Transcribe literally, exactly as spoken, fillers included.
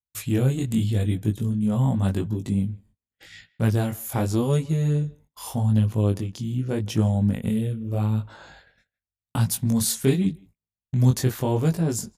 جغرافیای دیگری به دنیا آمده بودیم و در فضای خانوادگی و جامعه و اتمسفری متفاوت از